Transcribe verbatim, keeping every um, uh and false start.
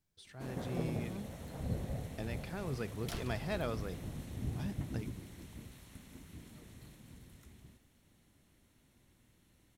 strategy, and, and it kind of was like, look in my head, I was like, what? Like,